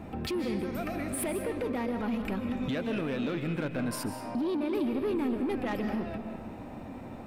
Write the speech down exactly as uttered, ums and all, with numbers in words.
చూడండి, సరికొత్త ధారావాహిక ఎదలో ఎల్లో ఇంద్రధనస్సు ఈ నెల ఇరవై నాలుగున ప్రారంభం.